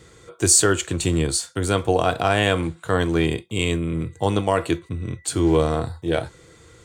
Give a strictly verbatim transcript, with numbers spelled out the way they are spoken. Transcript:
the search continues. For example, I, I am currently in on the market to uh, yeah